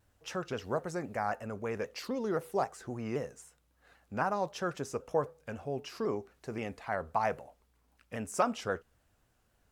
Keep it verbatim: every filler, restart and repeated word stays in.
Churches represent God in a way that truly reflects who He is. Not all churches support and hold true to the entire Bible. In some churches,